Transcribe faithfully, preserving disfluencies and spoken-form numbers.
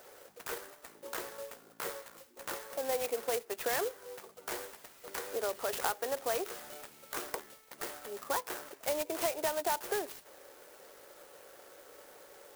And then you can place the trim. It'll push up into place. You click, and you can tighten down the top screws.